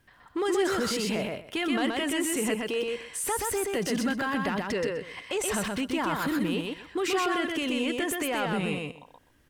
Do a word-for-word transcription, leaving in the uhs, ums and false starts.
مجھے خوشی ہے کہ مرکز صحت کے سب سے تجربہ کار ڈاکٹر اس ہفتے کے آخر میں مشاورت کے لیے دستیاب ہیں۔